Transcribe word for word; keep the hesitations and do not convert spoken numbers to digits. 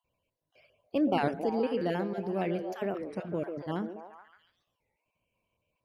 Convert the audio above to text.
Imbagħad illejla madwar it-taraq ta' Bortna.